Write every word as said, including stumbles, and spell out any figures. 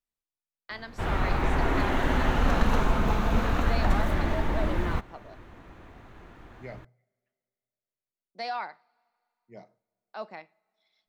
And I'm sorry, you said they are public or they're not public? Yeah. They are? Yeah. Okay.